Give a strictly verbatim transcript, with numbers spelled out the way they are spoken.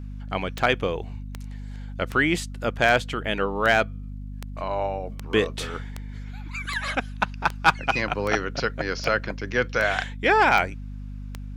I'm a typo. A priest, a pastor, and a rab... Oh, brother. I can't believe it took me a second to get that. Yeah.